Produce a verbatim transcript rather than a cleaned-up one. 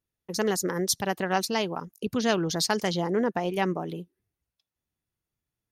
amb les mans per a treure'ls l'aigua i poseu-los a saltejar en una paella amb oli.